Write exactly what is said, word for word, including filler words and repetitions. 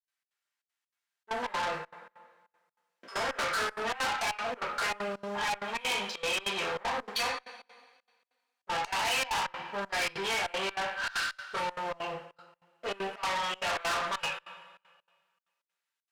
Đúng rồi. Với tụi cưng á, tao với tụi cưng anh mấy anh chị vừa đó một chút. Mà thấy là cô này với lại tôi yêu con đầu đầu mày.